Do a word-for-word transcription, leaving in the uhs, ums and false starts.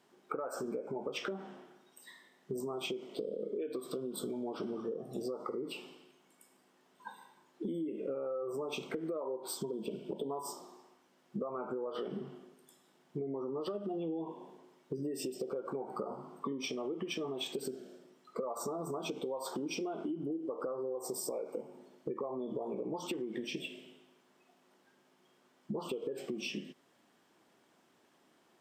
красненькая кнопочка. Значит, эту страницу мы можем уже закрыть. И, значит, когда вот, смотрите, вот у нас данное приложение. Мы можем нажать на него. Здесь есть такая кнопка включена-выключена. Значит, если красная, значит у вас включено и будет показываться сайты, рекламные баннеры. Можете выключить. Можете опять включить.